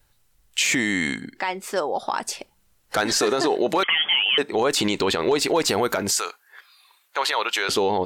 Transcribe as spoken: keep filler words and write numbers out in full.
去干涉我花钱，干涉，但是我不会，我会请你多想。我以前我以前会干涉，但我现在我就觉得说，